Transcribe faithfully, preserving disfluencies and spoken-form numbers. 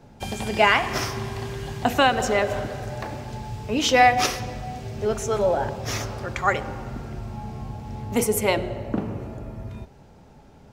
This is the guy? Affirmative. Are you sure? He looks a little, uh, retarded. This is him.